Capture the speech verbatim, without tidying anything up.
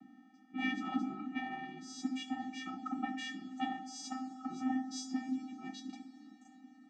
Never a substantial collection for San Jose State University.